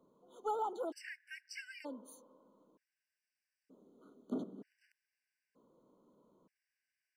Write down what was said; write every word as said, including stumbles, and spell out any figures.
We're under attack by giants!